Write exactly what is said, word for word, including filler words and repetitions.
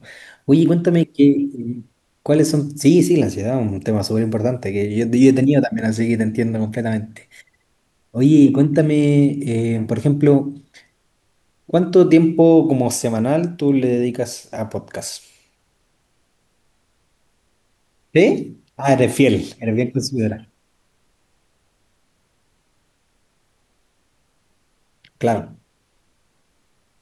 Oye, cuéntame que, eh, cuáles son. Sí, sí, la ansiedad es un tema súper importante que yo, yo he tenido también, así que te entiendo completamente. Oye, cuéntame, eh, por ejemplo, ¿cuánto tiempo como semanal tú le dedicas a podcast? ¿Sí? Ah, eres fiel, eres bien consumidora. Claro.